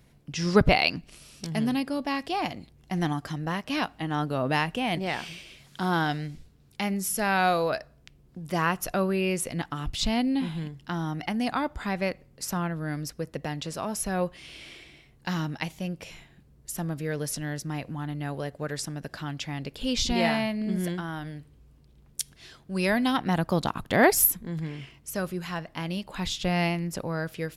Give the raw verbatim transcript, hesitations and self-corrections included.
dripping. Mm-hmm. And then I go back in and then I'll come back out and I'll go back in. Yeah. Um, and so that's always an option. Mm-hmm. Um, and they are private sauna rooms with the benches. Also, um, I think some of your listeners might want to know, like, what are some of the contraindications? Yeah. Mm-hmm. Um, we are not medical doctors. Mm-hmm. So if you have any questions or if you're